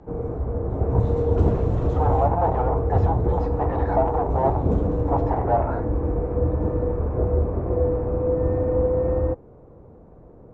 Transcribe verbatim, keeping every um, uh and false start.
Su hermano mayor es el príncipe Alejandro von Fürstenberg.